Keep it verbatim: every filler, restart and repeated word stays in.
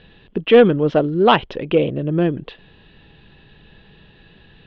The German was alight again in a moment.